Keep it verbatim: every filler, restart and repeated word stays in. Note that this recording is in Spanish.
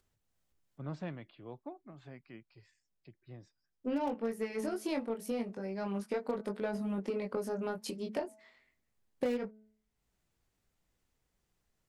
O no sé, ¿me equivoco? No sé, ¿qué, qué, qué piensas? No, pues de eso cien por ciento. Digamos que a corto plazo uno tiene cosas más chiquitas, pero